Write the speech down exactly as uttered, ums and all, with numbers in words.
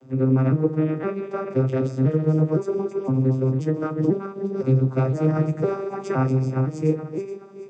Educația adică aceea